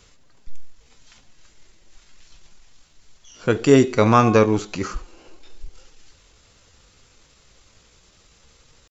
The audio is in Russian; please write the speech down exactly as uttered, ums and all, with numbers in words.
хоккей команда русских